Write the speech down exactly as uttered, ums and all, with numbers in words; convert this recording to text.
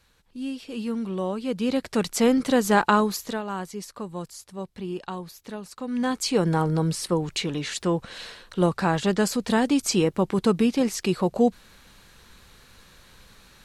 Yi Jung Lo je direktor Centra za australazijsko vodstvo pri Australskom nacionalnom sveučilištu. Lo kaže da su tradicije poput obiteljskih okup